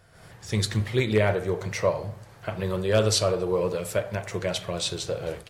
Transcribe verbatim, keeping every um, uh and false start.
things completely out of your control happening on the other side of the world that affect natural gas prices that are